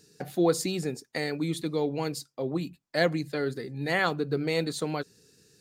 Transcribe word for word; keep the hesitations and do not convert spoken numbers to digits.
four seasons, and we used to go once a week, every Thursday. Now the demand is so much.